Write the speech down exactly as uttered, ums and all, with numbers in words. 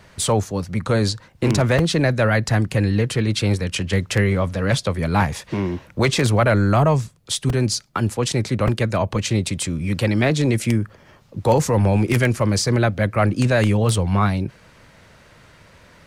so forth, because mm. intervention at the right time can literally change the trajectory of the rest of your life, mm. which is what a lot of students unfortunately don't get the opportunity to. You can imagine if you go from home, even from a similar background, either yours or mine,